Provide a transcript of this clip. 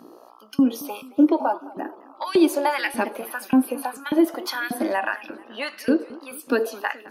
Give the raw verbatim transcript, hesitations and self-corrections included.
dulce, un poco aguda. Hoy es una de las artistas francesas más escuchadas en la radio, YouTube y Spotify.